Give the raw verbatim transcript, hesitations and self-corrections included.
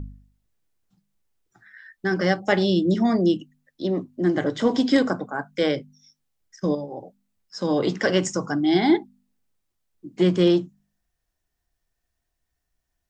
なんかやっぱり日本に、なんだろう、長期休暇とかあって、そう、そう、いっかげつとかね、出てい